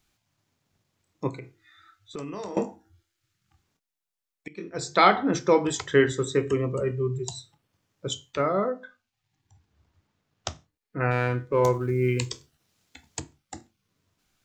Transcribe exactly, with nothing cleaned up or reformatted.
Okay. So now we can uh, start and stop this thread. So say for example I do this a start and probably